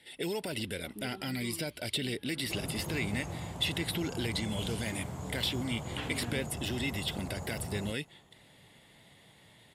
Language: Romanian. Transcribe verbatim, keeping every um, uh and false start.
Europa Liberă a analizat acele legislații străine și textul legii moldovene. Ca și unii experți juridici contactați de noi,